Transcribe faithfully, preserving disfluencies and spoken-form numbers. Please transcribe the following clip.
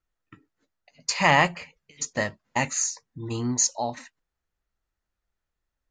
Attack is the best means of